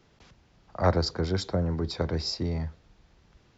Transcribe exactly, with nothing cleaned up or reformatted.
а расскажи что нибудь о россии